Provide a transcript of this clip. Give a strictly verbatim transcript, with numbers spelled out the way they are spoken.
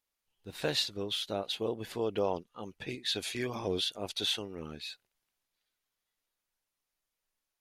The festival starts well before dawn and peaks a few hours after sunrise.